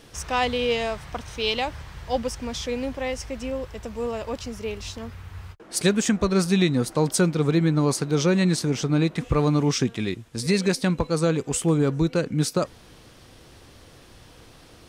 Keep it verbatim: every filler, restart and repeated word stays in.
Искали в портфелях, обыск машины происходил, это было очень зрелищно. Следующим подразделением стал Центр временного содержания несовершеннолетних правонарушителей. Здесь гостям показали условия быта, места